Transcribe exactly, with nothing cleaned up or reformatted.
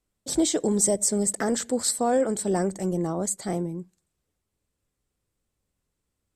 Die technische Umsetzung ist anspruchsvoll und verlangt ein genaues Timing.